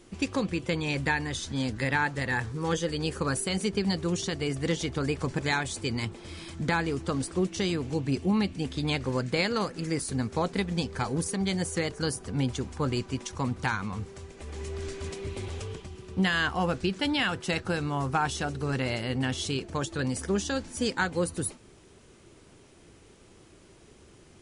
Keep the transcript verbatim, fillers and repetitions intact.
Tikom pitanje je današnjeg radara, može li njihova senzitivna duša da izdrži toliko prljavštine? Da li u tom slučaju gubi umetnik i njegovo delo ili su nam potrebni kao usamljena svetlost među političkom tamom? Na ova pitanja očekujemo vaše odgovore, naši poštovani slušalci, a gostu